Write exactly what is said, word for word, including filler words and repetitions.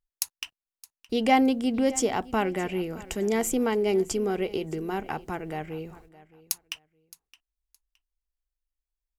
Higa nigi dweche apar gariyo, to nyasi mang'eny timore e dwe mar apar gariyo.